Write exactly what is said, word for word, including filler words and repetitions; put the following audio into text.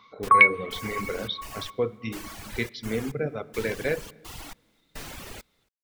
correu dels membres, es pot dir que ets membre de ple dret?